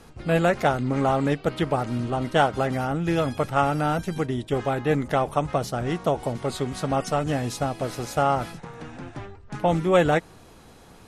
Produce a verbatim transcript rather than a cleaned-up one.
ในรายการเมืองลาวในปัจจุบันหลังจากรายงานเรื่องประธานาธิบดีโจไบเดนกล่าวคําปราศัยต่อกองประชุมสมัชชาใหญ่สหประชาชาติพร้อมด้วย